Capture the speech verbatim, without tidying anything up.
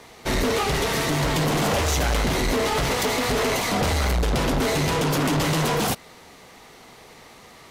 Headshot.